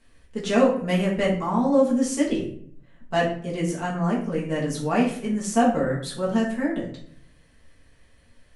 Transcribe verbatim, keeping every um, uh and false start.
The joke may have been all over the city, but it is unlikely that his wife in the suburbs will have heard it.